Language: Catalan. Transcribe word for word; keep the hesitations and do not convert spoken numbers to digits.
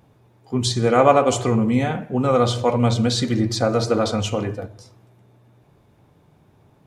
Considerava la gastronomia una de les formes més civilitzades de la sensualitat.